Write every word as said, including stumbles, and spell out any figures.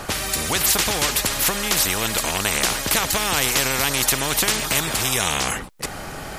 With support from New Zealand On Air. Ka pai e Rangi Te Motu, M P R.